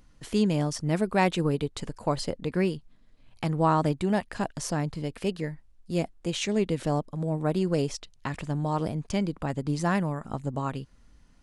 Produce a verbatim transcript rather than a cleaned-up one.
Females never graduated to the corset degree, and while they do not cut a scientific figure, yet they surely develop a more ruddy waist after the model intended by the designer of the body.